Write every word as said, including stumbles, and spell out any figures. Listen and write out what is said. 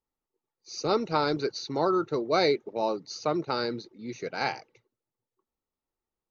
Sometimes it's smarter to wait, while sometimes you should act.